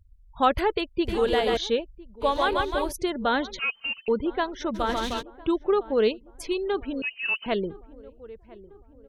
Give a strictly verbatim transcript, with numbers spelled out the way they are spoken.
হঠাৎ একটি গোলা এসে কমান্ড পোস্টের বাঁশ অধিকাংশ বাঁশ টুকরো করে ছিন্ন ভিন্ন ফেলে।